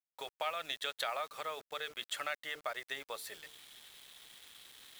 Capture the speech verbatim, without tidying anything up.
ଗୋପାଳ ନିଜ ଚାଳଘର ଉପରେ ବିଛଣାଟିଏ ପାରିଦେଇ ବସିଲେ।